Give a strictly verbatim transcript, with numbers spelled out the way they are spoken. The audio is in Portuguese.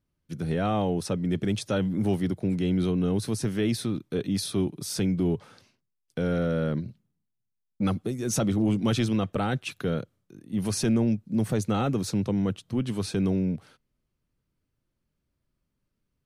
vida real, sabe? Independente de estar envolvido com games ou não, se você vê isso, isso sendo... Uh, na, sabe, o machismo na prática, e você não, não faz nada, você não toma uma atitude, você não...